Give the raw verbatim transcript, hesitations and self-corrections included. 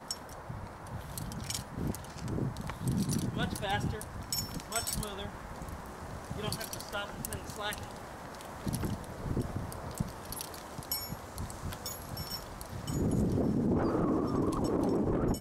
Much faster, much smoother. You don't have to stop and slacken.